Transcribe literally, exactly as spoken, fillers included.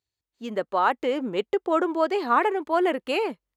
இந்த பாட்டு மெட்டு போடும் போதே ஆடணும் போல இருக்கே.